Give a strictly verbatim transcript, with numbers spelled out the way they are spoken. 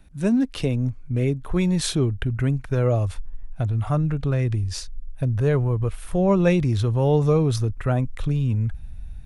Then the king made Queen Isoud to drink thereof, and an hundred ladies. And there were but four ladies of all those that drank clean.